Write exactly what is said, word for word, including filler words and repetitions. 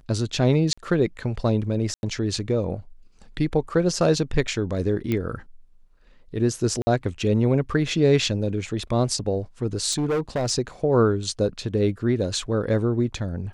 As a Chinese critic complained many centuries ago, people criticize a picture by their ear. It is this lack of genuine appreciation that is responsible for the pseudo-classic horrors that today greet us wherever we turn.